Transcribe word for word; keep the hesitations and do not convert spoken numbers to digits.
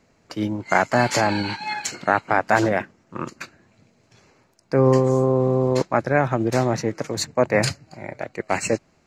dinding bata dan rabatan ya. Hmm. Itu material alhamdulillah masih terus support ya. Eh, tadi pasir